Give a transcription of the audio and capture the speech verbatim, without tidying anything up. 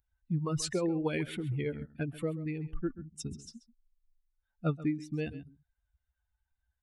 You must go away from here and from the impertinences of these men.